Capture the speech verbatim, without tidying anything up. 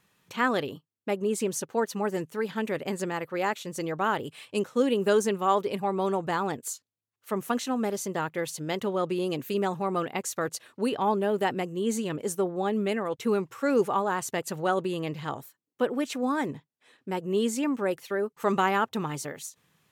Tality. Magnesium supports more than three hundred enzymatic reactions in your body, including those involved in hormonal balance. From functional medicine doctors to mental well-being and female hormone experts, we all know that magnesium is the one mineral to improve all aspects of well-being and health. But which one? Magnesium Breakthrough from Bioptimizers.